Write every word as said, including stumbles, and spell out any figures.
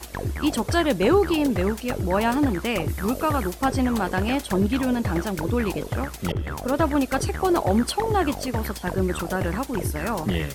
이 적자를 메우긴 메우어야 하는데 물가가 높아지는 마당에 전기료는 당장 못 올리겠죠. 예. 그러다 보니까 채권을 엄청나게 찍어서 자금을 조달을 하고 있어요. 예.